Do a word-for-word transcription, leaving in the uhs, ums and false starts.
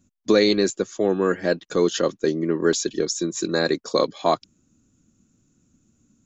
Blaine is the former head coach of the University of Cincinnati club hockey.